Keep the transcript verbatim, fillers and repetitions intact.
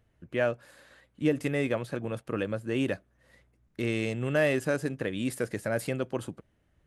golpeado, y él tiene, digamos, algunos problemas de ira. Eh, en una de esas entrevistas que están haciendo por su